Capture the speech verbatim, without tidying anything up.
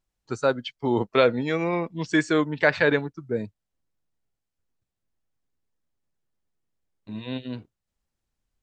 sabe? Tipo, pra mim, eu não, não sei se eu me encaixaria muito bem. Hum,